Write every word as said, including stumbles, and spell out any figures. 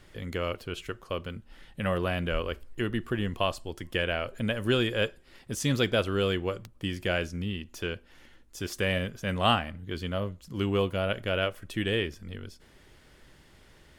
and go out to a strip club in, in Orlando, like it would be pretty impossible to get out. And it really, it, it seems like that's really what these guys need to to stay in, in line, because, you know, Lou Will got got out for two days and he was